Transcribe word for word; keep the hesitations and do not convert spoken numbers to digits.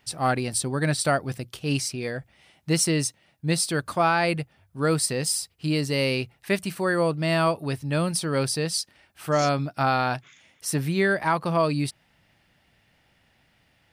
audience. So we're going to start with a case here. This is Mister Clyde Rosas. He is a fifty-four-year-old male with known cirrhosis from uh, severe alcohol use.